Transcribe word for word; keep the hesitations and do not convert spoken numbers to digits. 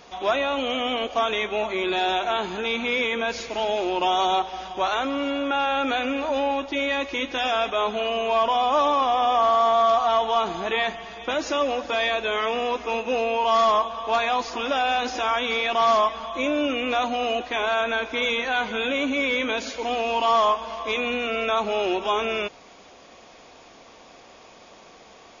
وينقلب إلى أهله مسرورا وأما من أوتي كتابه وراء ظهره فسوف يدعو ثبورا ويصلى سعيرا إنه كان في أهله مسرورا إنه ظن